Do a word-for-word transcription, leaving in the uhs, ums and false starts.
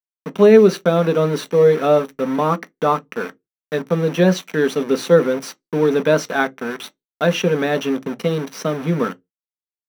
The play was founded on the story of the Mock Doctor, and from the gestures of the servants, who were the best actors, I should imagine contained some humor.